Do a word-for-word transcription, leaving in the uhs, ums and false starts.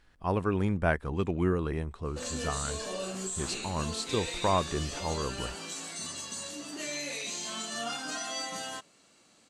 Oliver leaned back a little wearily and closed his eyes. His arms still throbbed intolerably.